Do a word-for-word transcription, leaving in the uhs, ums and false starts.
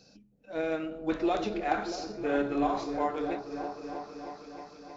Um, with Logic Apps, the, the last part of it,